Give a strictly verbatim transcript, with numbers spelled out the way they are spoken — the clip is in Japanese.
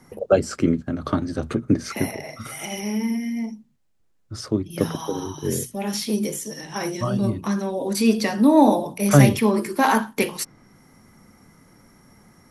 大好きみたいな感じだったんですけど、へえ。そういっいやたところー、で、素晴らしいです。はい。ではい、もあの、おじいちゃんの英はい。才教育があってこそ